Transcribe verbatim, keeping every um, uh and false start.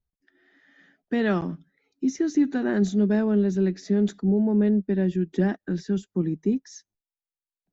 Però, i si els ciutadans no veuen les eleccions com un moment per a jutjar els seus polítics?